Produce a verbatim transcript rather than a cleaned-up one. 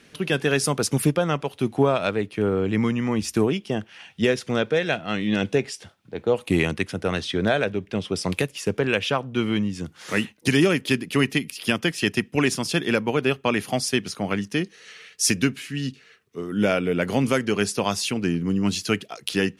Truc intéressant parce qu'on fait pas n'importe quoi avec euh, les monuments historiques. Il y a ce qu'on appelle un, un texte, d'accord, qui est un texte international adopté en soixante-quatre qui s'appelle la Charte de Venise. Oui. Qui d'ailleurs qui, qui ont été qui est un texte qui a été pour l'essentiel élaboré d'ailleurs par les Français parce qu'en réalité c'est depuis euh, la, la, la grande vague de restauration des monuments historiques qui a